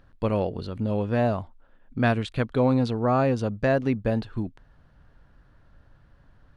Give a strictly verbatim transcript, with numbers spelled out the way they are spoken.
But all was of no avail. Matters kept going as awry as a badly bent hoop.